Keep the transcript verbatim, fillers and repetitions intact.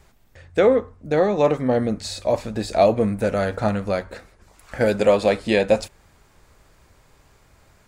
There were there were a lot of moments off of this album that I kind of like heard that I was like, yeah, that's